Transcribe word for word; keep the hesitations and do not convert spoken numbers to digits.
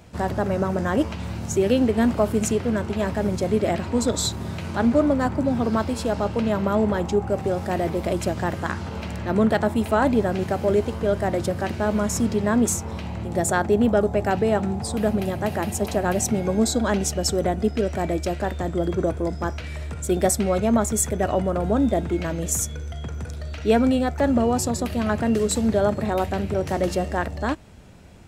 Jakarta memang menarik, seiring dengan provinsi itu nantinya akan menjadi daerah khusus. Pan pun mengaku menghormati siapapun yang mau maju ke Pilkada D K I Jakarta. Namun kata Viva, dinamika politik Pilkada Jakarta masih dinamis. Hingga saat ini baru P K B yang sudah menyatakan secara resmi mengusung Anies Baswedan di Pilkada Jakarta dua ribu dua puluh empat, sehingga semuanya masih sekedar omon-omon dan dinamis. Ia mengingatkan bahwa sosok yang akan diusung dalam perhelatan Pilkada Jakarta